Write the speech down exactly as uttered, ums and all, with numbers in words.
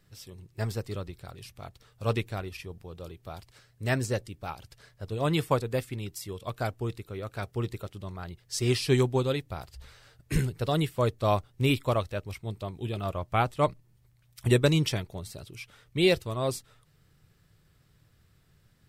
nemzeti radikális párt, radikális jobboldali párt, nemzeti párt. Tehát, hogy annyi fajta definíciót, akár politikai, akár politikatudományi, szélső jobboldali párt. Tehát annyi fajta négy karaktert most mondtam ugyanarra a pártra, hogy ebben nincsen konszenzus. Miért van az,